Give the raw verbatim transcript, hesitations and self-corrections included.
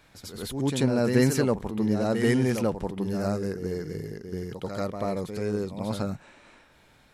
escúchenlas, dense la oportunidad, denles la oportunidad de, de, de, de tocar para ustedes, ¿no? O sea,